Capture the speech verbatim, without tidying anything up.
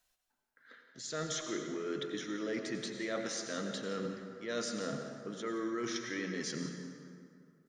The Sanskrit word is related to the Avestan term "yasna" of Zoroastrianism.